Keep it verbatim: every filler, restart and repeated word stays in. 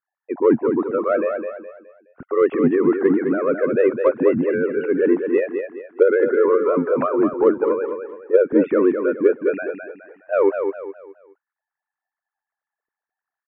и кольца пустовали. Впрочем, девушка не знала, когда их последний раз зажигали все. Старое крыло замка мало использовалось и освещалось соответственно. Ау, ау, ау.